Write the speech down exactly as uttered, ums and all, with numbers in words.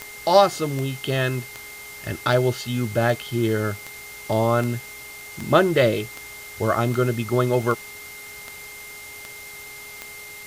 awesome weekend, and I will see you back here on Monday, where I'm going to be going over